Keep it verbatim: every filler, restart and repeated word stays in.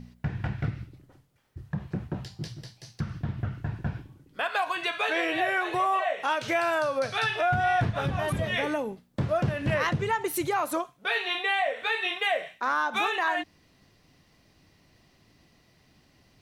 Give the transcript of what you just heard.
Mama kunje bani. Bilingo agawe. Hello. Bonene. Abila bisigia oso. Benene, benene. Ah, bona.